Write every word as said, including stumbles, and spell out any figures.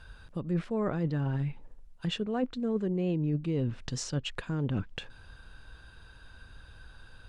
But before I die, I should like to know the name you give to such conduct.